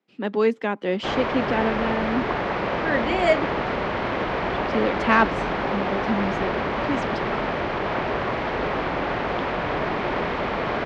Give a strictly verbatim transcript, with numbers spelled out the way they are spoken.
My boys got their shit kicked out of them. Sure did. See their tabs. And the whole time I was like, please don't.